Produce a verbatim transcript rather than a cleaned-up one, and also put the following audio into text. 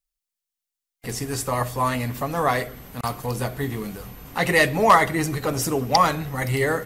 You can see the star flying in from the right, and I'll close that preview window. I could add more. I could even click on this little one right here